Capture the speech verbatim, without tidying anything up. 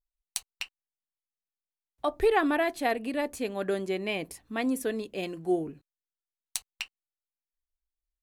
Opira marachar gi rateng' odonjo e net, manyiso ni en gol.